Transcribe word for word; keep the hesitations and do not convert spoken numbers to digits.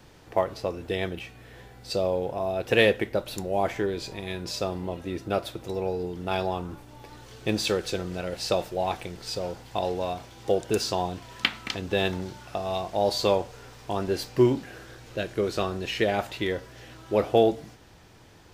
apart and saw the damage. So uh, today I picked up some washers and some of these nuts with the little nylon inserts in them that are self-locking. So I'll uh, bolt this on, and then uh, also on this boot that goes on the shaft here, what hold